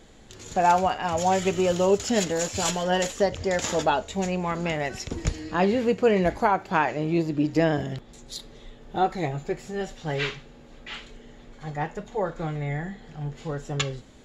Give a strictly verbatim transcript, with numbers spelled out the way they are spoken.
But I want I want it to be a little tender, so I'm going to let it sit there for about twenty more minutes. I usually put it in a crock pot and it usually be done. Okay, I'm fixing this plate. I got the pork on there. I'm going to pour some of this